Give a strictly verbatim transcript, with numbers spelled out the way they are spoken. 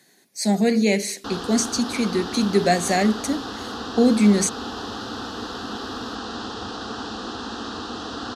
Son relief est constitué de pics de basalte hauts d'une